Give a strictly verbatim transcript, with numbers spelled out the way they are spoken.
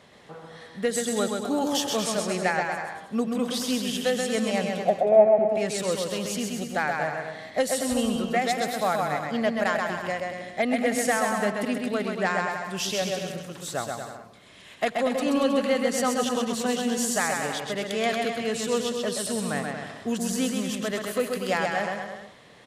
da sua corresponsabilidade no progressivo esvaziamento ao qual a P P S tem sido votada, assumindo desta forma e na prática a negação da titularidade dos centros de produção. A contínua degradação das condições necessárias para que a R T P Açores assuma os desígnios para que foi criada